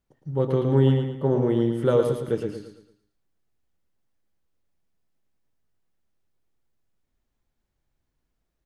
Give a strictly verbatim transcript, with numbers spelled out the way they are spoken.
Votos muy, como muy inflados sus precios.